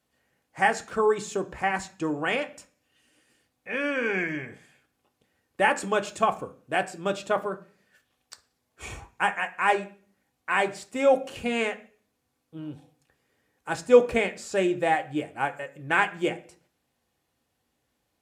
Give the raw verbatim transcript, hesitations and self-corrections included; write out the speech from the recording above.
Has Curry surpassed Durant? Mm. That's much tougher. That's much tougher. I I I, I still can't. Mm, I still can't say that yet. I, not yet.